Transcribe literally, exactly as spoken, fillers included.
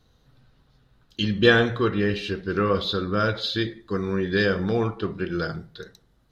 Il bianco riesce però a salvarsi con un'idea molto brillante.